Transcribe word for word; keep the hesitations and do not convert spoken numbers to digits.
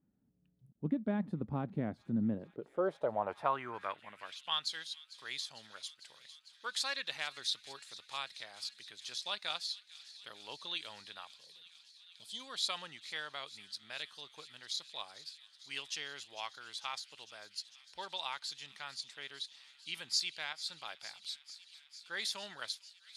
We'll get back to the podcast in a minute, but first I want to tell you about one of our sponsors, Grace Home Respiratory. We're excited to have their support for the podcast because just like us, they're locally owned and operated. If you or someone you care about needs medical equipment or supplies, wheelchairs, walkers, hospital beds, portable oxygen concentrators, even C PAPs and BiPAPs, Grace Home Res-